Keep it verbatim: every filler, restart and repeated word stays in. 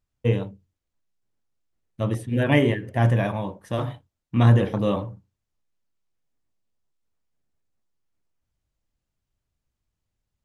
ايوه. طب السومرية بتاعت العراق صح؟ مهد الحضارة.